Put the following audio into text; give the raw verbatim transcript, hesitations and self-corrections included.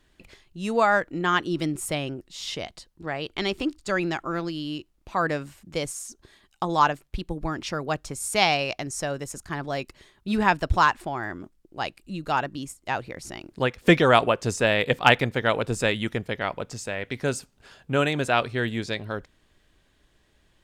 You are not even saying shit, right? And I think during the early part of this, a lot of people weren't sure what to say. And so this is kind of like, you have the platform, like you got to be out here saying. Like, figure out what to say. If I can figure out what to say, you can figure out what to say. Because Noname is out here using her